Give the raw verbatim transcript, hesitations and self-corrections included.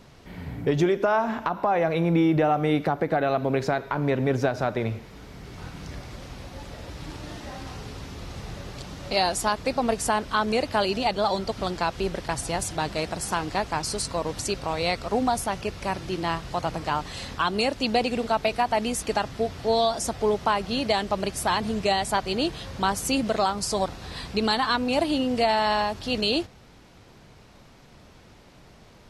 Ya, Julita, apa yang ingin didalami K P K dalam pemeriksaan Amir Mirza saat ini? Ya, Sakti, pemeriksaan Amir kali ini adalah untuk melengkapi berkasnya sebagai tersangka kasus korupsi proyek Rumah Sakit Kardina Kota Tegal. Amir tiba di gedung K P K tadi sekitar pukul sepuluh pagi dan pemeriksaan hingga saat ini masih berlangsung. Di mana Amir hingga kini